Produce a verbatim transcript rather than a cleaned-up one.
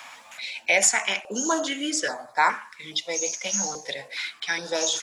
Essa é uma divisão, tá? A gente vai ver que tem outra, que ao invés de